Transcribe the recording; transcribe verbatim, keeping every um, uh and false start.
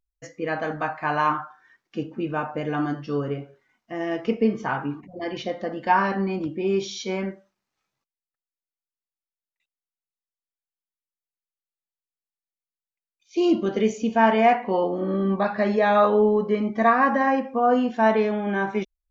ispirata al baccalà che qui va per la maggiore. Eh, che pensavi? Una ricetta di carne, di pesce? Sì, potresti fare, ecco, un bacalhau d'entrata e poi fare una feccia